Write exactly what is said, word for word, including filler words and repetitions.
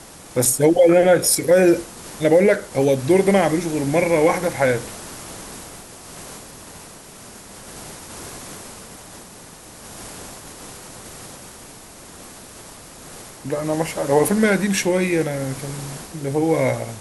بس هو اللي انا السؤال، انا بقول لك هو الدور ده ما عملوش غير مره واحده في حياته. لا انا مش عارف، هو فيلم قديم شويه، انا كان اللي هو